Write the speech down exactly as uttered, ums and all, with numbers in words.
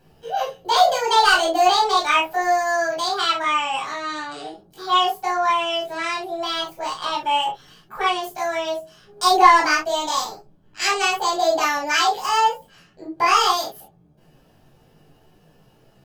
They do. They gotta do. They make our food. They have our um hair stores, laundry mats, whatever, corner stores, and go about their day. I'm not saying they don't like us, but